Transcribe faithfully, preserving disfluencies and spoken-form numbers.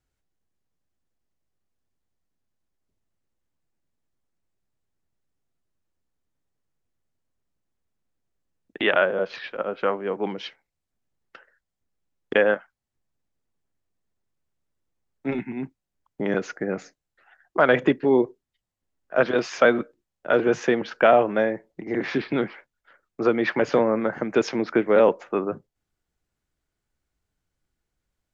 Yeah, eu acho que já, já ouvi algumas. É. Uhum. Conheço, conheço. Mano, é que tipo, às vezes sai, às vezes saímos de carro, né? E os, os amigos começam a, a meter essas músicas bem alto. Tá a ver?